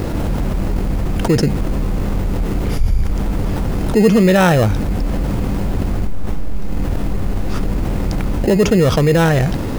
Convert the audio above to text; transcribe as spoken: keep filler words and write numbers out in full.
กูถึงกูก็ทนไม่ได้ว่ะกูก็ทนอยู่กับเขาไม่ได้อะ